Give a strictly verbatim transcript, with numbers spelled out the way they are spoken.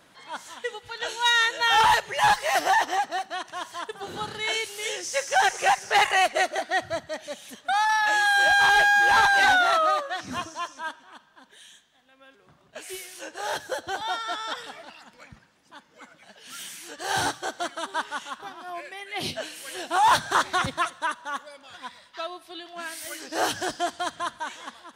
Ibu penungwana. Ay, blak. Ibu Morini. Sikat kan bere. Ay, blak. Ano malu? Pangaumen eh. Ibu penungwana.